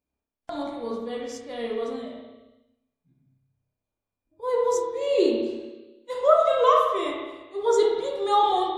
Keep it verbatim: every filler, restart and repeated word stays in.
It was very scary, wasn't it? But it was big. Why are you laughing? It was a big male monkey.